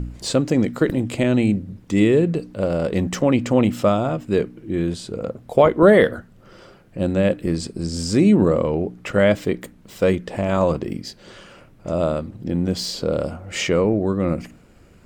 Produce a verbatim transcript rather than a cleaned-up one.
Something that Crittenden County did uh, in twenty twenty-five that is uh, quite rare, and that is zero traffic fatalities. Uh, in this uh, show, we're going to